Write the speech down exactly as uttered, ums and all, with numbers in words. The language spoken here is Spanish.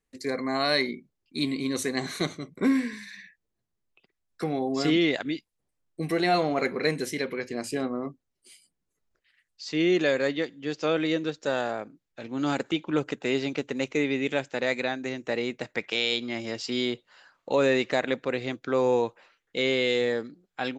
estudiar nada y, y, y no sé nada. Como una- Sí, a mí, un problema como recurrente, así, la procrastinación, ¿no? sí, la verdad, yo, yo he estado leyendo hasta algunos artículos que te dicen que tenés que dividir las tareas grandes en tareitas pequeñas y así, o dedicarle, por ejemplo, eh,